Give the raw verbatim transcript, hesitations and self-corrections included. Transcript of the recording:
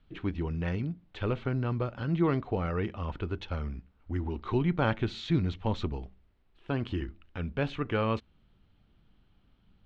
with your name, telephone number and your inquiry after the tone. We will call you back as soon as possible. Thank you, and best regards.